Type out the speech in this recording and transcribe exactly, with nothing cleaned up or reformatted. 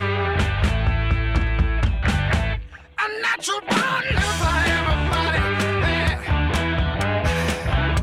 A natural born lover.